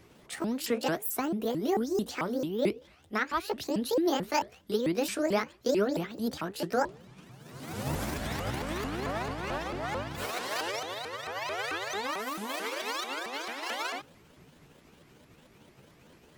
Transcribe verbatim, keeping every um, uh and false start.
充斥着 三点六亿条鲤鱼，哪怕是平均年份，鲤鱼的数量也有两亿条之多。